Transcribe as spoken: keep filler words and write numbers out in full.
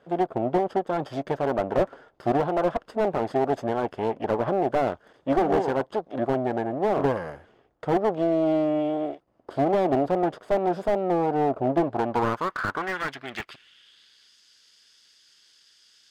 들이 공동 출자한 주식회사를 만들어 둘이 하나로 합치는 방식으로 진행할 계획이라고 합니다. 이걸 왜 어. 제가 쭉 읽었냐면은요. 네. 결국 이 분야 농산물, 축산물, 수산물을 공동 브랜드화해서 가동해가지고 이제